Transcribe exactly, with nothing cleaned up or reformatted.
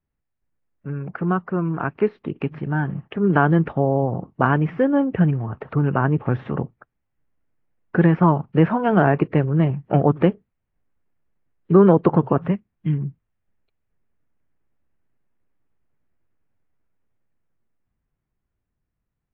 음, 그만큼 아낄 수도 있겠지만, 좀 나는 더 많이 쓰는 편인 것 같아. 돈을 많이 벌수록. 그래서 내 성향을 알기 때문에, 어, 어때? 너는 어떡할 것 같아? 음,